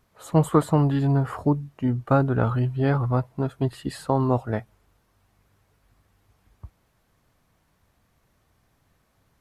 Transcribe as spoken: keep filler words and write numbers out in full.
cent soixante-dix-neuf route du Bas de la Rivière, vingt-neuf mille six cents Morlaix